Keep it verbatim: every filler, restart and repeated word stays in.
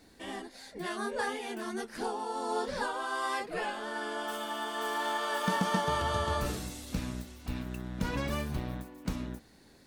And now I'm lying on the cold, hard ground.